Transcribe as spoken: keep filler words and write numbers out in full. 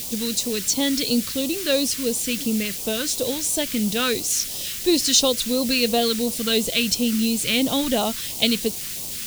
eligible to attend, including those who are seeking their first or second dose. Booster shots will be available for those eighteen years and older, and if it's